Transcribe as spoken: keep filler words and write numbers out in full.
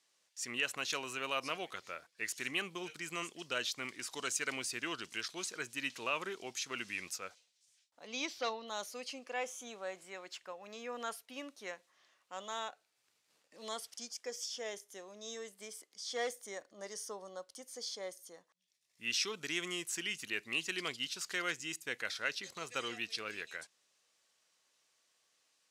Семья сначала завела одного кота. Эксперимент был признан удачным, и скоро серому Сереже пришлось разделить лавры общего любимца. Лиса у нас очень красивая девочка. У нее на спинке, она у нас птичка счастья. У нее здесь счастье нарисовано, птица счастья. Еще древние целители отметили магическое воздействие кошачьих на здоровье человека.